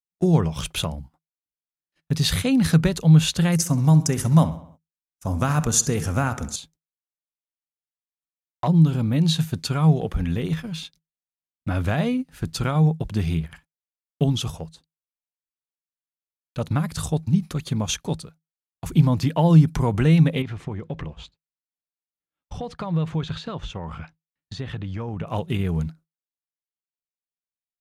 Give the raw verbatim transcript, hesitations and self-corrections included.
oorlogspsalm. Het is geen gebed om een strijd van man tegen man, van wapens tegen wapens. Andere mensen vertrouwen op hun legers, maar wij vertrouwen op de Heer, onze God. Dat maakt God niet tot je mascotte of iemand die al je problemen even voor je oplost. God kan wel voor zichzelf zorgen, zeggen de Joden al eeuwen.